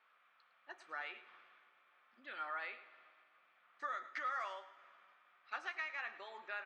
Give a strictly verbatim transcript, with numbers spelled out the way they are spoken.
That's right. I'm doing all right. For a girl. How's that guy got a gold gun